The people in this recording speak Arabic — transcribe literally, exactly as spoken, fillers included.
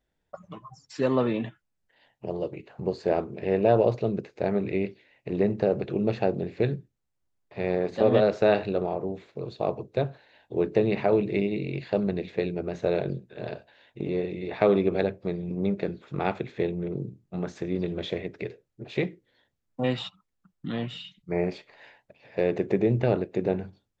بس يلا بينا. يلا بينا. بص يا عم، هي اللعبة أصلا بتتعمل إيه؟ اللي أنت بتقول مشهد من الفيلم، آه، سواء بقى تمام. سهل معروف صعب وبتاع، والتاني يحاول ايه يخمن الفيلم مثلا، آه، ي- يحاول يجيبها لك من مين كان معاه في الفيلم، ممثلين المشاهد كده. ماشي. ماشي. ماشي. ماشي. آه، تبتدي انت ولا ابتدي انا؟